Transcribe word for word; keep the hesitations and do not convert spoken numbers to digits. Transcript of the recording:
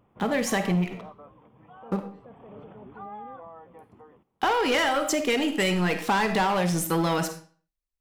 Other second... Oh. oh yeah, I'll take anything. Like five dollars is the lowest